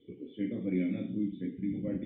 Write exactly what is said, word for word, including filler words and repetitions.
State of Haryana through its secretary party